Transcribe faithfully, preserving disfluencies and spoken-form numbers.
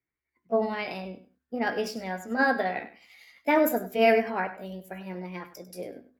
born and, you know, Ishmael's mother, that was a very hard thing for him to have to do.